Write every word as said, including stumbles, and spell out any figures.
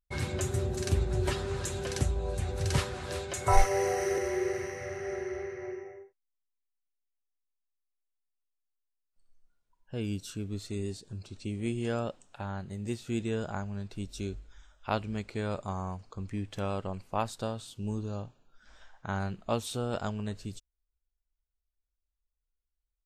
Hey YouTube, this is M T T V here, and in this video I'm going to teach you how to make your uh, computer run faster, smoother, and also I'm going to teach